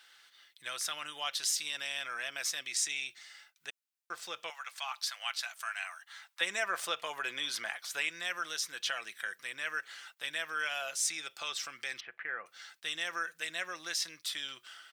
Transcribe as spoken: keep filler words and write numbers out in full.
You know, someone who watches C N N or M S N B C, they never flip over to Fox and watch that for an hour. They never flip over to Newsmax. They never listen to Charlie Kirk. They never, they never uh, see the post from Ben Shapiro. They never, they never listen to